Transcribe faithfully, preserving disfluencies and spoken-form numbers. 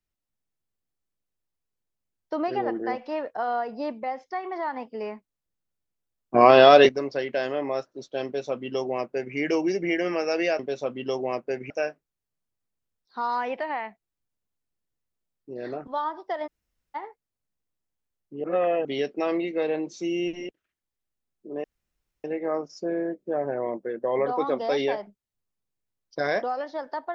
तुम्हें क्या क्या बोल रही लगता है हो? कि अ, ये बेस्ट टाइम है जाने के लिए? हाँ यार, एकदम सही टाइम है, मस्त। इस टाइम पे सभी लोग वहां पे, भीड़ होगी तो भीड़ में मजा भी आता है, पे सभी लोग वहां पे भी है। हाँ ये तो है। ये है ना। वहां की करेंसी है? ये वियतनाम की करेंसी, मेरे ख्याल से क्या है, वहां पे डोंग डॉलर तो चलता है ही है। शायद। क्या है? डॉलर चलता है।